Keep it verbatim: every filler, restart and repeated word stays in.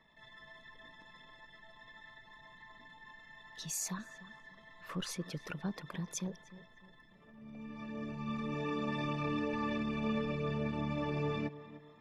Chissà, forse ti ho trovato grazie a...